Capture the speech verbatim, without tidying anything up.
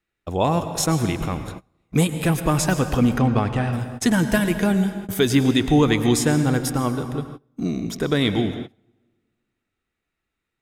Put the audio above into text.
avoir sans vous les prendre. Mais quand vous pensez à votre premier compte bancaire, tu sais, dans le temps à l'école, là, vous faisiez vos dépôts avec vos scènes dans la petite enveloppe. Hum, c'était bien beau.